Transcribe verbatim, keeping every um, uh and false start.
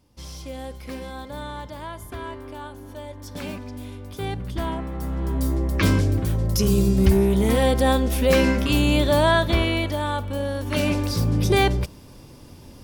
Der Körner, das Acker verträgt, klipp, klapp. Die Mühle dann flink ihre Räder bewegt, klipp,